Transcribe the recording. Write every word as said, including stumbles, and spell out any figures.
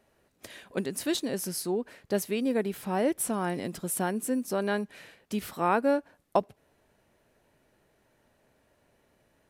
Und inzwischen ist es so, dass weniger die Fallzahlen interessant sind, sondern die Frage, ob